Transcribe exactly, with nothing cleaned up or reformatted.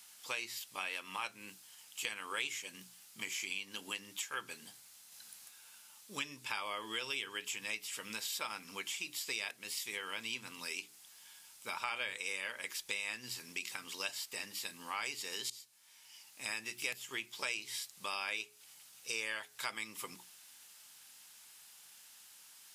replaced by a modern generation machine, the wind turbine. Wind power really originates from the sun, which heats the atmosphere unevenly. The hotter air expands and becomes less dense and rises, and it gets replaced by air coming from